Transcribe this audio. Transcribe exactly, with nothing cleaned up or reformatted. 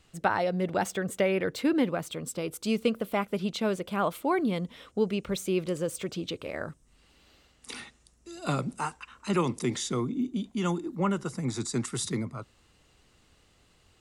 by a Midwestern state or two Midwestern states. Do you think the fact that he chose a Californian will be perceived as a strategic error? Um, I, I don't think so. You, you know, one of the things that's interesting about